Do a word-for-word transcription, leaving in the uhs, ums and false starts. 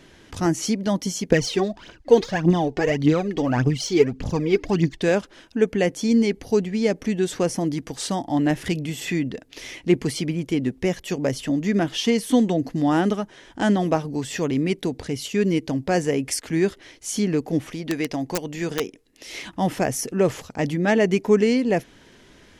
Principe d'anticipation, contrairement au palladium dont la Russie est le premier producteur, le platine est produit à plus de soixante-dix pour cent en Afrique du Sud. Les possibilités de perturbation du marché sont donc moindres, un embargo sur les métaux précieux n'étant pas à exclure si le conflit devait encore durer. En face, l'offre a du mal à décoller. La